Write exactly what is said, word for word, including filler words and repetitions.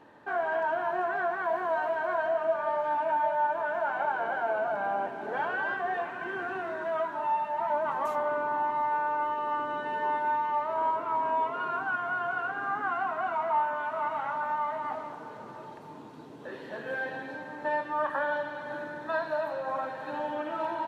محمد رسول الله.